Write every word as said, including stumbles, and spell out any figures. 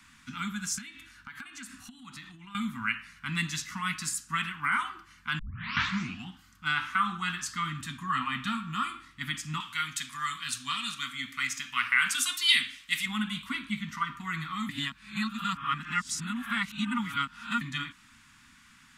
And over the sink, I kind of just poured it all over it and then just tried to spread it round and more uh, how well it's going to grow. I don't know if it's not going to grow as well as whether you placed it by hand, so it's up to you. If you want to be quick, you can try pouring it over here. You can do it.